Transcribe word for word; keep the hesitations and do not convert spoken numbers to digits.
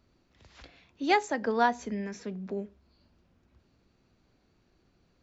я согласен на судьбу